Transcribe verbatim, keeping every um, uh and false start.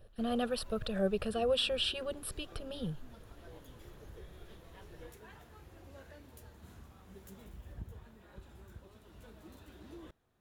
And I never spoke to her because I was sure she wouldn't speak to me.